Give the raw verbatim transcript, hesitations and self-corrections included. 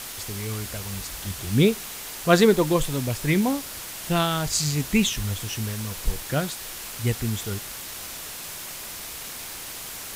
στη γεωργική αγωνιστική τιμή. Μαζί με τον Κώστα τον Παστρίμο θα συζητήσουμε στο σημερινό podcast για την ιστορική